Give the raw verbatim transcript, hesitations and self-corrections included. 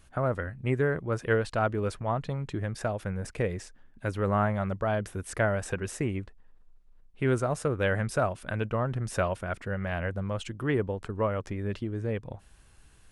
However, neither was Aristobulus wanting to himself in this case, as relying on the bribes that Scaurus had received. He was also there himself, and adorned himself after a manner the most agreeable to royalty that he was able.